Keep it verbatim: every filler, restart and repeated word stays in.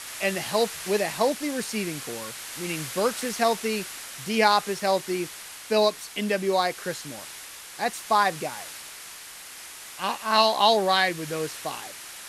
and health with a healthy receiving core, meaning Burks is healthy, D-Hop is healthy, Phillips, N W I, Chris Moore. That's five guys. I'll, I'll, I'll ride with those five.